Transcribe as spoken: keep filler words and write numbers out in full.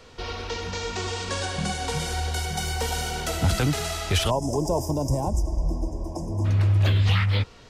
Achtung, wir schrauben runter auf hundert Hertz.